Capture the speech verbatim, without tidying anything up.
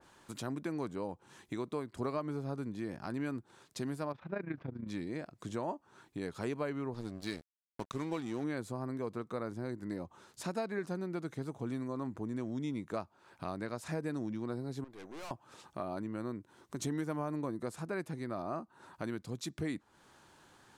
잘못된 거죠. 이것도 돌아가면서 사든지 아니면 재미삼아 사다리를 타든지 그죠? 예, 가위바위보로 하든지 그런 걸 이용해서 하는 게 어떨까라는 생각이 드네요. 사다리를 탔는데도 계속 걸리는 거는 본인의 운이니까 아, 내가 사야 되는 운이구나 생각하시면 되고요. 아, 아니면은 재미삼아 하는 거니까 사다리 타기나 아니면 더치페이